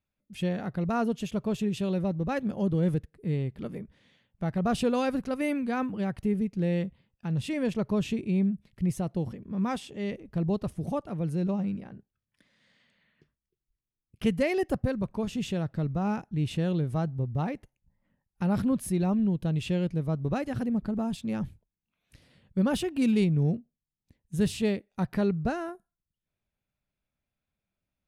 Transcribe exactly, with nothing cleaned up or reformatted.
שהכלבה הזאת שיש לה קושי להישאר לבד בבית, מאוד אוהבת אה, כלבים. והכלבה שלא אוהבת כלבים גם ריאקטיבית לאנשים, ויש לה קושי עם כניסת אורחים. ממש אה, כלבות הפוכות, אבל זה לא העניין. כדי לטפל בקושי של הכלבה להישאר לבד בבית, אנחנו צילמנו אותה נשארת לבד בבית יחד עם הכלבה השנייה. ומה שגילינו זה שהכלבה